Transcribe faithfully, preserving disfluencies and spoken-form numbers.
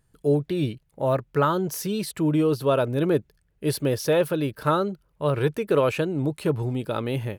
ओ.टी. और plan C Studios द्वारा निर्मित, इसमें सैफ़ अली खान और ऋतिक रोशन मुख्य भूमिका में हैं।